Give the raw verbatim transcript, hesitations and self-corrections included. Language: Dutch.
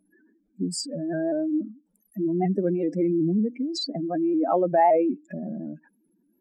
Dus uh, en momenten wanneer het heel moeilijk is en wanneer je allebei uh,